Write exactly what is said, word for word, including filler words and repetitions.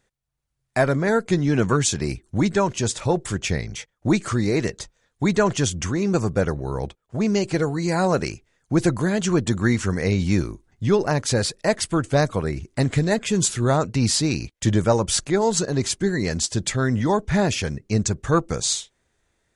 At American University, we don't just hope for change, we create it. We don't just dream of a better world, we make it a reality. With a graduate degree from A U, you'll access expert faculty and connections throughout D C to develop skills and experience to turn your passion into purpose.